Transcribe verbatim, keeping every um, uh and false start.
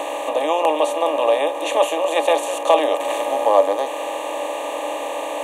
yoğun olmasından dolayı içme suyumuz yetersiz kalıyor. Bu mahallede